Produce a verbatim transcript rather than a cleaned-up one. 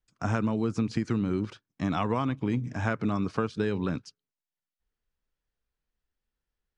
I had my wisdom teeth removed, and ironically, it happened on the first day of Lent.